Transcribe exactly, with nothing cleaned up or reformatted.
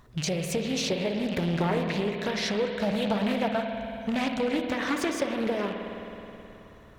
जैसे ही शहर में दंगाई भीड़ का शोर करीब आने लगा, मैं पूरी तरह से सहम गया।